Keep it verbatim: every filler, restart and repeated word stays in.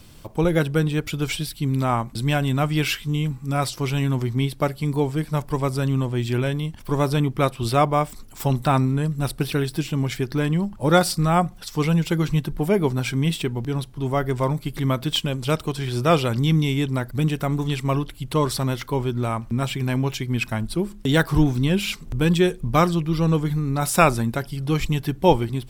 Polegać będzie przede wszystkim na zmianie nawierzchni, na stworzeniu nowych miejsc parkingowych, na wprowadzeniu nowej zieleni, wprowadzeniu placu zabaw, fontanny, na specjalistycznym oświetleniu oraz na stworzeniu czegoś nietypowego w naszym mieście, bo biorąc pod uwagę warunki klimatyczne, rzadko to się zdarza, niemniej jednak będzie tam również malutki tor saneczkowy dla naszych najmłodszych mieszkańców, jak również będzie bardzo dużo nowych nasadzeń, takich dość nietypowych,